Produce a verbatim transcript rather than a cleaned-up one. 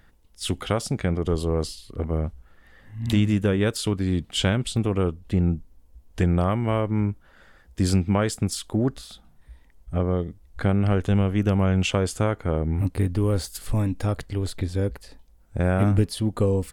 zu krassen kennt oder sowas, aber mhm. die, die da jetzt so die Champs sind oder die den Namen haben, die sind meistens gut, aber können halt immer wieder mal einen scheiß Tag haben. Okay, du hast vorhin taktlos gesagt, ja. In Bezug auf